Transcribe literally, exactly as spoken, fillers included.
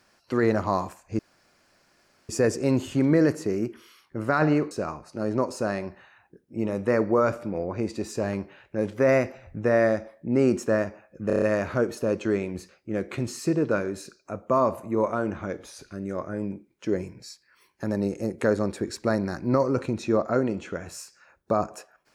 three and a half. He says, in humility, value yourselves. Now, he's not saying, you know, they're worth more. He's just saying, you know, their, their needs, their, their hopes, their dreams, you know, consider those above your own hopes and your own dreams. And then he, it goes on to explain that, not looking to your own interests, but